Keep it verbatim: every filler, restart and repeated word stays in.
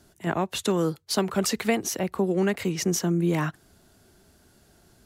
er opstået som konsekvens af coronakrisen, som vi er